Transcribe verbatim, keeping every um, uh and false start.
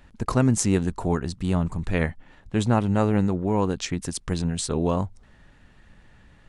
The clemency of the court is beyond compare. There's not another in the world that treats its prisoners so well.